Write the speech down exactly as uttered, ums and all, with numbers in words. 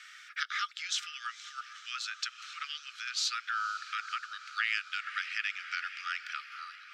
How useful or important was it to put all of this under under a brand, under a heading of Better Buying Power?